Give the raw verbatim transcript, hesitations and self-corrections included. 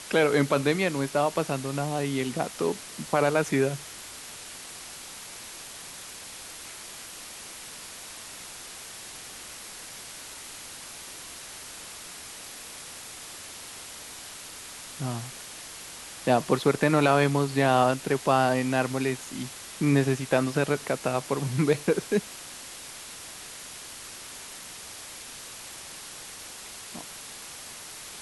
Claro, en pandemia no estaba pasando nada y el gato para la ciudad. Ah, ya, por suerte no la vemos ya trepada en árboles y necesitando ser rescatada por bomberos.